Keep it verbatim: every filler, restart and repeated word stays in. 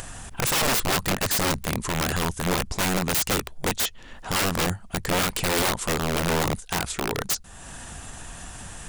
I found this walk an excellent thing for my health and my plan of escape, which, however, I could not carry out for another month afterwards.